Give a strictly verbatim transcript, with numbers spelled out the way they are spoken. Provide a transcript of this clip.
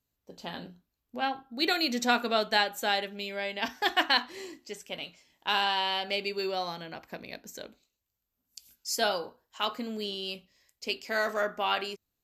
The ten. Well, we don't need to talk about that side of me right now. Just kidding. Uh, maybe we will on an upcoming episode. So, how can we take care of our body